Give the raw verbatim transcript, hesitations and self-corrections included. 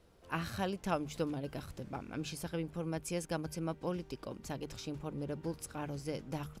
ახალი თავმჯდომარე გახდება. Ამის შესახებ ინფორმაციას გამოცემა პოლიტიკომ საკითხში ინფორმირებულ წყაროზე